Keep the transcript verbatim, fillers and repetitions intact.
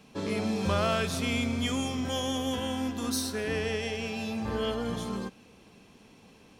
Imagine um mundo sem anjo.